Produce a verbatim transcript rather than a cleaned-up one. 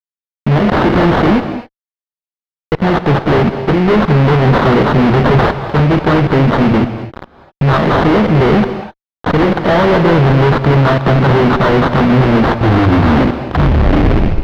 Note frequency. It has displayed previous Windows installation, which is twenty point ten C B. Now select this. Select all other Windows ten or temporary files from your list.